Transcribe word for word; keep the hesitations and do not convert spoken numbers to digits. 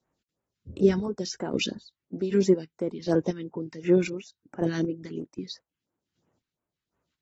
Hi ha moltes causes, virus i bacteris altament contagiosos, per a l'amigdalitis.